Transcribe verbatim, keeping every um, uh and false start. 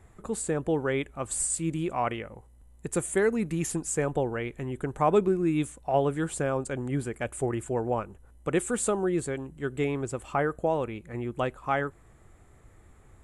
sample rate of C D audio. It's a fairly decent sample rate, and you can probably leave all of your sounds and music at forty-four one. But if for some reason your game is of higher quality and you'd like higher